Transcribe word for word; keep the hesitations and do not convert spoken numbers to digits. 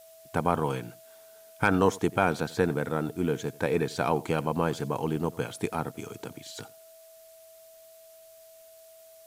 Tavaroen. Hän nosti päänsä sen verran ylös, että edessä aukeava maisema oli nopeasti arvioitavissa.